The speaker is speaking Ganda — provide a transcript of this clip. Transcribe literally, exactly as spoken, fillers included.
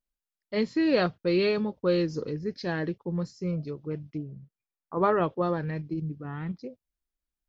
Ensi yaffe y'emu ku ezo ezikyali ku musingi ogw'eddiini oba lwakuba bannaddiini bangi?